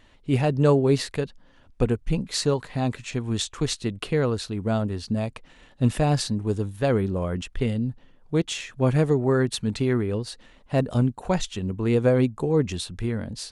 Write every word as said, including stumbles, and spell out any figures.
He had no waistcoat, but a pink silk handkerchief was twisted carelessly round his neck and fastened with a very large pin, which, whatever were its materials, had unquestionably a very gorgeous appearance.